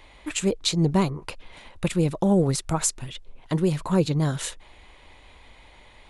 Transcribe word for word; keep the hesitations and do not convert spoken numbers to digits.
Not rich in the bank, but we have always prospered, and we have quite enough.